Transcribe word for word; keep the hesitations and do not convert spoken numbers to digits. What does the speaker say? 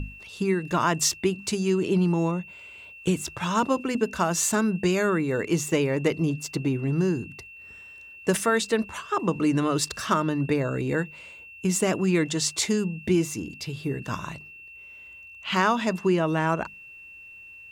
hear God speak to you anymore, it's probably because some barrier is there that needs to be removed. The first and probably the most common barrier is that we are just too busy to hear God. How have we allowed